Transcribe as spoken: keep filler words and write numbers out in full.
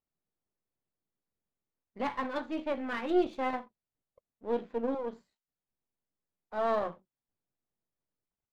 لا انا قصدي في المعيشة والفلوس. اه.